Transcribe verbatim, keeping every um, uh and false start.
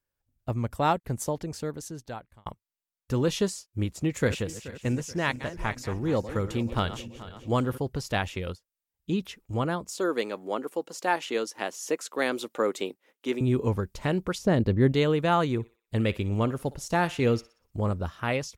of McLeod Consulting Services dot com. Delicious meets nutritious in the snack that packs a real protein punch. Wonderful Pistachios. Each one-ounce serving of Wonderful Pistachios has six grams of protein, giving you over ten percent of your daily value and making Wonderful Pistachios one of the highest